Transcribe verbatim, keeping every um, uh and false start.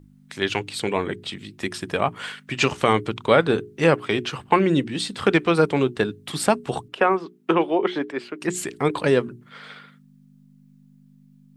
les gens qui sont dans l'activité, et cetera. Puis tu refais un peu de quad et après tu reprends le minibus, il te redépose à ton hôtel. Tout ça pour quinze euros. J'étais choqué, c'est incroyable.